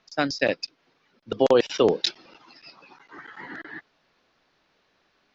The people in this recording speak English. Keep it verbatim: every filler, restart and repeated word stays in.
Sunset, the boy thought.